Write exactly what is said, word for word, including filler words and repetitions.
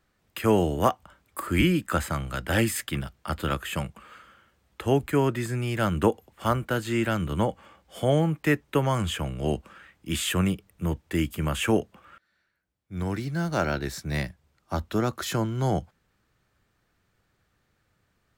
今日はクイーカさんが大好きなアトラクション、東京ディズニーランドファンタジーランドのホーンテッドマンションを一緒に乗っていきましょう。乗りながらですね、アトラクションの